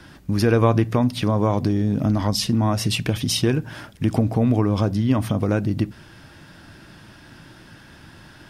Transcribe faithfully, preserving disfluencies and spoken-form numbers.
Vous allez avoir des plantes qui vont avoir des, un enracinement assez superficiel, les concombres, le radis, enfin voilà, des... des...